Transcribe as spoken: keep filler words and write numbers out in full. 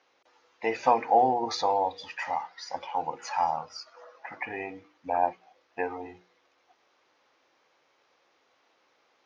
They found all sorts of traps at Howard's house: Trotine, Matt, Billy.